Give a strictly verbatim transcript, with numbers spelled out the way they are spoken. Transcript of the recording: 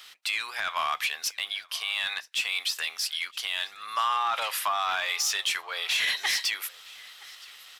do have options, and you can change things. You can modify situations to